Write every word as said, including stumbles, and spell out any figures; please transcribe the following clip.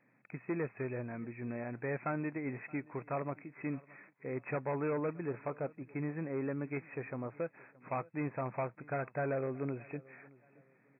kişiyle söylenen bir cümle. Yani beyefendi de ilişkiyi kurtarmak için e, çabalıyor olabilir. Fakat ikinizin eyleme geçiş aşaması farklı insan, farklı karakterler olduğunuz için